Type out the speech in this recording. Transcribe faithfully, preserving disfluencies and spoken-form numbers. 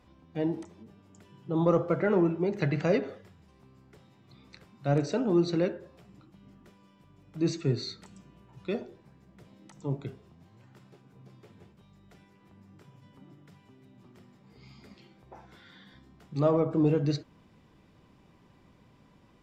and number of pattern we will make thirty-five. Direction we will select this face. Okay, okay. Now we have to mirror this.